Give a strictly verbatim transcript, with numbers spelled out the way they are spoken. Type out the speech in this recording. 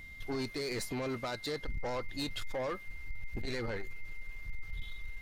with a small budget bought it for delivery.